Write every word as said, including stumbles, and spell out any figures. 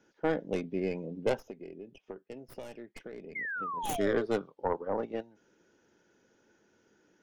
currently being investigated for insider trading in the shares of Aurelian